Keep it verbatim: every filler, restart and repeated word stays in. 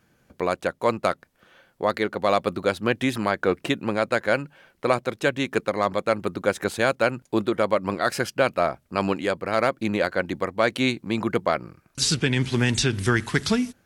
pelacak kontak. Wakil Kepala Petugas Medis Michael Kidd mengatakan telah terjadi keterlambatan petugas kesehatan untuk dapat mengakses data, namun ia berharap ini akan diperbaiki minggu depan. This has been implemented very quickly.